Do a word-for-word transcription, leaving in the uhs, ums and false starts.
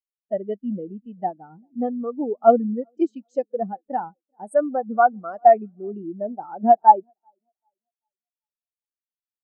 ತರಗತಿ ನಡೀತಿದ್ದಾಗ ನನ್ ಮಗು ಅವ್ರ ನೃತ್ಯ ಶಿಕ್ಷಕರ ಹತ್ರ ಅಸಂಬದ್ಧವಾಗಿ ಮಾತಾಡಿದ್ ನೋಡಿ ನಂಗೆ ಆಘಾತ ಆಯ್ತು.